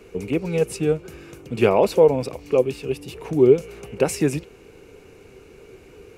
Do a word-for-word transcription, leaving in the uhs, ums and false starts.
Umgebung jetzt hier. Und die Herausforderung ist auch, glaube ich, richtig cool. Und das hier sieht